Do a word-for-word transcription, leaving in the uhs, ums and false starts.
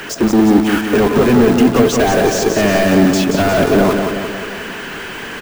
to, you know, put him in a depot status and, uh, you know,